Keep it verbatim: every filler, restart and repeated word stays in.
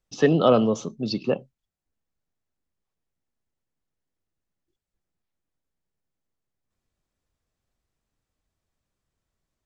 Senin aran nasıl müzikle?